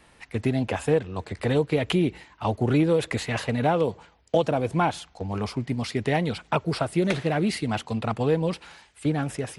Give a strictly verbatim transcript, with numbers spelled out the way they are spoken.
que tienen que hacer. Lo que creo que aquí ha ocurrido es que se ha generado otra vez más, como en los últimos siete años, acusaciones gravísimas contra Podemos, financiación.